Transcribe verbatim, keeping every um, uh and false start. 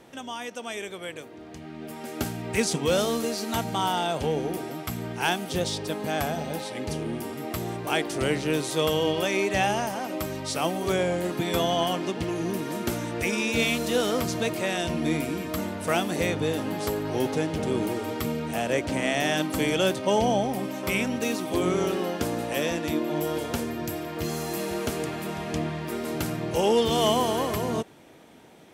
This world is not my home, I'm just a passing through. My treasures all laid out somewhere beyond the blue. The angels beckon me from heaven's open door, and I can't feel at home in this world anymore. Oh Lord,